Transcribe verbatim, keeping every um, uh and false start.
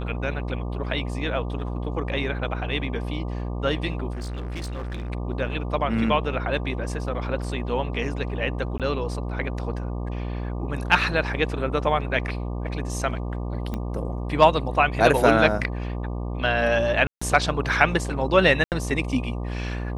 الغردقه انك لما بتروح اي جزيره او تروح تخرج اي رحله بحريه بيبقى فيه دايفنج وفي سنو... في سنوركلينج. وده غير طبعا في بعض امم الرحلات بيبقى اساسا رحلات صيد، هو مجهز لك العده كلها ولو وصلت حاجه بتاخدها. ومن احلى الحاجات في الغردقه طبعا الاكل، اكله السمك. اكيد طبعا. في بعض المطاعم هنا عارف بقول انا لك ما انا بس عشان متحمس للموضوع لان انا مستنيك تيجي.